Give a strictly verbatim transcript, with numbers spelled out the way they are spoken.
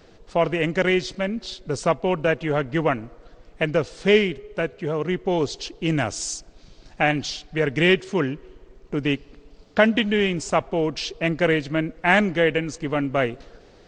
for the encouragement, the support that you have given, and the faith that you have reposed in us. And we are grateful to the continuing support, encouragement, and guidance given by